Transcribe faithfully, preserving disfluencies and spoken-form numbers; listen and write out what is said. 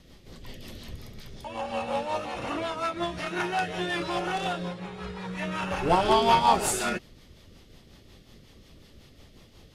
와, 씨.